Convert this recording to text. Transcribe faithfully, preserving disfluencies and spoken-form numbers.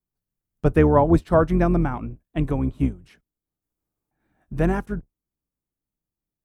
but they were always charging down the mountain and going huge. Then after